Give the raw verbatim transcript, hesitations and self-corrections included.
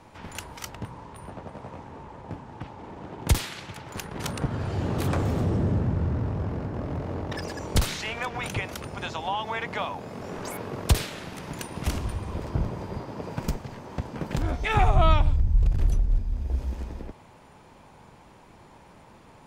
Seeing them weaken, but there's a long way to go.